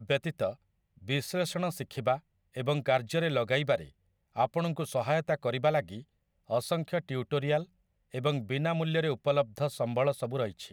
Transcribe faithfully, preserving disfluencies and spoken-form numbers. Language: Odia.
ବ୍ୟତୀତ, ବିଶ୍ଳେଷଣ ଶିଖିବା ଏବଂ କାର୍ଯ୍ୟରେ ଲଗାଇବାରେ ଆପଣଙ୍କୁ ସହାୟତା କରିବା ଲାଗି ଅସଂଖ୍ୟ ଟ୍ୟୁଟୋରିଆଲ୍ ଏବଂ ବିନା ମୂଲ୍ୟରେ ଉପଲବ୍ଧ ସମ୍ବଳ ସବୁ ରହିଛି ।